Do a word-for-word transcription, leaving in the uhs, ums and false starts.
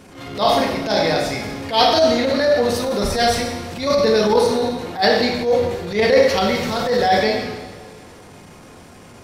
ਦਫ਼ਨ ਕੀਤਾ ਗਿਆ ਸੀ। ਕਾਤਲ ਨੀਲਮ ਨੇ ਪੁਲਿਸ ਨੂੰ ਦੱਸਿਆ ਸੀ ਕਿ ਉਹ ਦਿਲਰੋਜ਼ ਨੂੰ ਐਲਡੀ ਕੋ ਨੇੜੇ ਖਾਲੀ ਥਾਂ ਤੇ ਲੈ ਗਈ